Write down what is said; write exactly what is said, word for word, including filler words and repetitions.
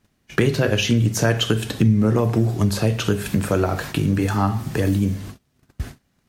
Später erschien die Zeitschrift im Möller Buch- und Zeitschriftenverlag GmbH, Berlin.